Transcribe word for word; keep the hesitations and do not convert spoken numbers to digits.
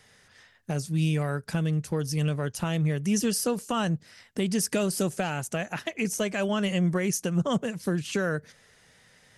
as we are coming towards the end of our time here. These are so fun. They just go so fast. I, I it's like I want to embrace the moment for sure.